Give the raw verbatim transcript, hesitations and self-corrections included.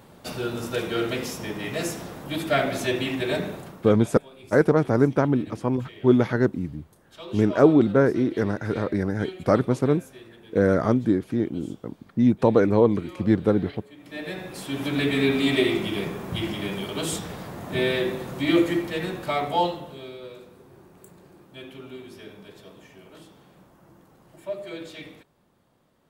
فمن ساعتها بقى اتعلمت اعمل اصلح كل حاجه بايدي من اول بقى ايه. انا يعني انت عارف مثلا آه عندي في في طبق اللي هو الكبير ده اللي بيحط sürdürülebilirliğiyle ilgili ilgileniyoruz. E, biyokütlenin karbon e, nötrlüğü üzerinde çalışıyoruz. Ufak ölçekte